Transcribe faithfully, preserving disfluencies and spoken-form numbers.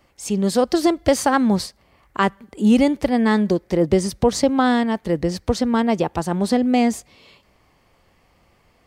Si nosotros empezamos a ir entrenando tres veces por semana, tres veces por semana, ya pasamos el mes,